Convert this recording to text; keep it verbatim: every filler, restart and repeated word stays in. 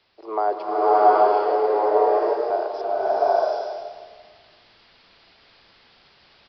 مجموعه